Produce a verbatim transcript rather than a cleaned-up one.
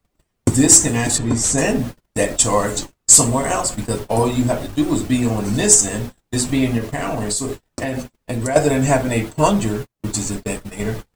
this can actually send that charge somewhere else, because all you have to do is be on this end, this being your power. So and and rather than having a plunger, which is a detonator,